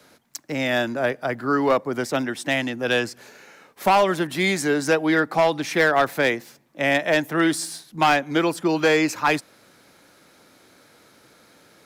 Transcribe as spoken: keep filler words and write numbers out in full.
And I, I grew up with this understanding that as followers of Jesus, that we are called to share our faith. And, and through my middle school days, high school,